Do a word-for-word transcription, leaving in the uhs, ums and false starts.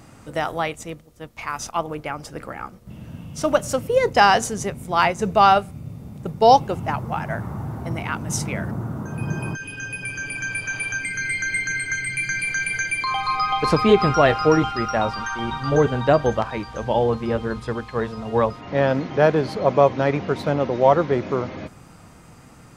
that light's able to pass all the way down to the ground. So what SOFIA does is it flies above the bulk of that water in the atmosphere. But SOFIA can fly at forty-three thousand feet, more than double the height of all of the other observatories in the world. And that is above ninety percent of the water vapor